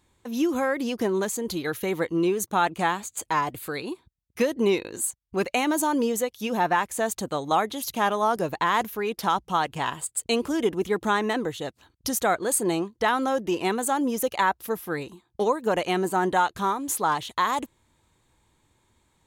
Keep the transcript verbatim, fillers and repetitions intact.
Have you heard you can listen to your favorite news podcasts ad-free? Good news. With Amazon Music, you have access to the largest catalog of ad-free top podcasts included with your Prime membership. To start listening, download the Amazon Music app for free or go to amazon.com slash ad.